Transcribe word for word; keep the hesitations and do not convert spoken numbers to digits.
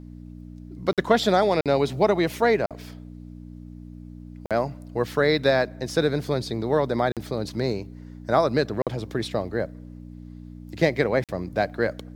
But the question I want to know is, what are we afraid of? Well, we're afraid that instead of influencing the world, they might influence me. And I'll admit, the world has a pretty strong grip. You can't get away from that grip.